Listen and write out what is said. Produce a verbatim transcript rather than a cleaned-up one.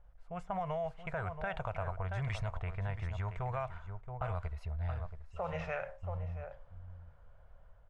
そうしたものを被害を訴えた方がこれ準備しなくてはいけないという状況があるわけですよね。そうです、そうです。